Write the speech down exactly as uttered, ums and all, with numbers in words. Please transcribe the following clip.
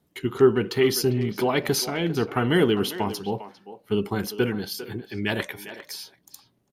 Cucurbitacin glycosides are primarily responsible for the plant's bitterness and emetic effects.